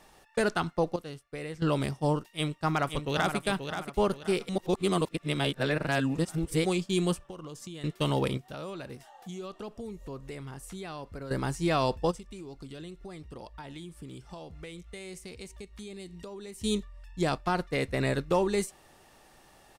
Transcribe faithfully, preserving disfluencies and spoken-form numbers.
pero tampoco te esperes lo mejor en cámara en fotográfica, fotográfica porque como lo que tiene luces como dijimos por los ciento noventa dólares. Y otro punto demasiado pero demasiado positivo que yo le encuentro al Infinix Hot veinte ese es que tiene doble SIM, y aparte de tener doble SIM